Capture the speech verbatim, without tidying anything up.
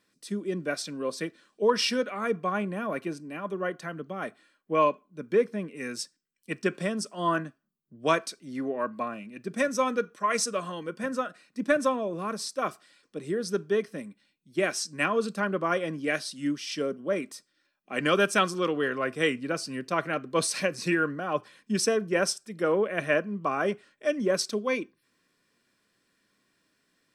to invest in real estate? Or should I buy now? Like, is now the right time to buy? Well, the big thing is it depends on what you are buying. It depends on the price of the home. It depends on, depends on a lot of stuff. But here's the big thing. Yes, now is the time to buy, and yes, you should wait. I know that sounds a little weird. Like, hey, Dustin, you're talking out the both sides of your mouth. You said yes to go ahead and buy, and yes to wait.